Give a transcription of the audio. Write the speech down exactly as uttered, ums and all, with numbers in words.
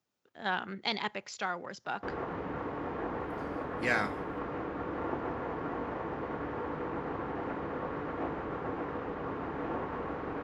um, an epic Star Wars book. Yeah.